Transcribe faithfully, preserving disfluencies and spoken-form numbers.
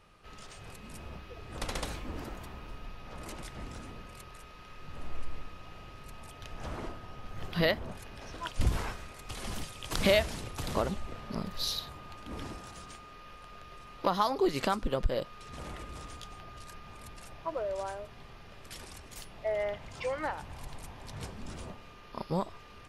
Here. Here. Got him. Nice. Well, how long was he camping up here? Probably a while. Uh, do you want that? What?